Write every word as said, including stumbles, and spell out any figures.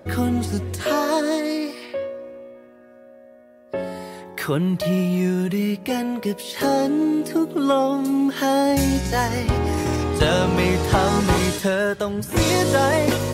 คนสุดท้ายคนที่อยู่ด้วยกันกับฉันทุกลมหายใจจะไม่ทำให้เธอต้องเสียใจ